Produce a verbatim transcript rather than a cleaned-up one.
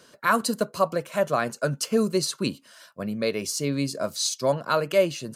out of the public headlines until this week, when he made a series of strong allegations